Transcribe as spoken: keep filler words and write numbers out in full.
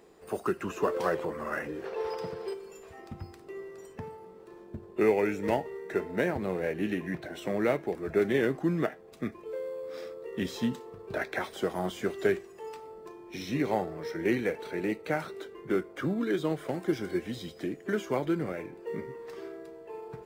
pour que tout soit prêt pour Noël. Heureusement que Mère Noël et les lutins sont là pour me donner un coup de main. Hum. Ici, ta carte sera en sûreté. J'y range les lettres et les cartes de tous les enfants que je vais visiter le soir de Noël. Hum.